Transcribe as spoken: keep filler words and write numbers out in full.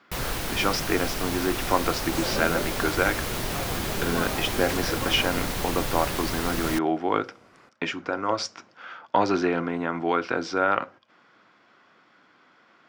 És azt éreztem, hogy ez egy fantasztikus szellemi közeg, és természetesen oda tartozni nagyon jó volt, és utána azt, az az élményem volt ezzel,